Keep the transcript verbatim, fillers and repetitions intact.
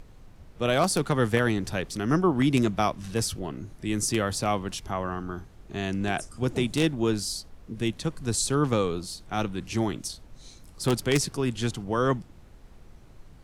But I also cover variant types, and I remember reading about this one, the N C R salvaged power armor, and that cool. what they did was they took the servos out of the joints. So it's basically just wearable.